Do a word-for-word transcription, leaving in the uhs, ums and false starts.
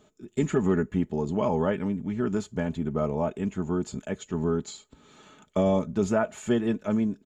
introverted people as well, right? I mean, we hear this bantied about a lot, introverts and extroverts. Uh, does that fit in? I mean,